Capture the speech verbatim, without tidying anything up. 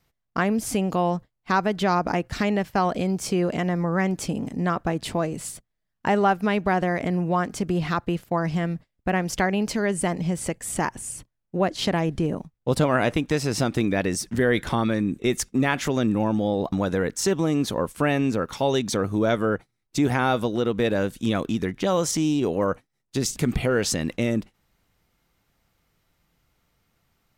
I'm single, have a job I kind of fell into, and am renting, not by choice. I love my brother and want to be happy for him, but I'm starting to resent his success. What should I do? Well, Tomer, I think this is something that is very common. It's natural and normal, whether it's siblings or friends or colleagues or whoever, to have a little bit of, you know, either jealousy or just comparison. And